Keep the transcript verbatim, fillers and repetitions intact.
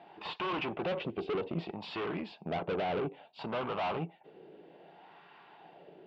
Storage and production facilities in Ceres, Napa Valley, Sonoma Valley,